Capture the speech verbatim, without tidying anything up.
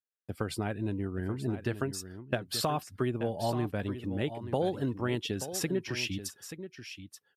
the first night in a new room, and the difference room, that the soft, difference breathable, all new bedding can make. Boll and Branch's signature sheets, signature sheets